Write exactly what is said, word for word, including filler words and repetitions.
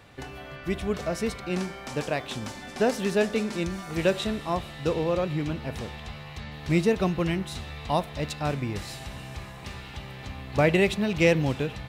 which would assist in the traction, thus resulting in reduction of the overall human effort. Major components of H R B S: bidirectional gear motor,